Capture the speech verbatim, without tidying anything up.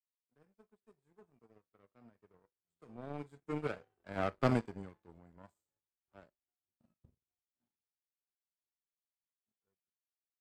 連続してじゅうごふんとかだったら分かんないけど、ちょっともうじゅっぷんぐらい、えー、温めてみようと思います。はい。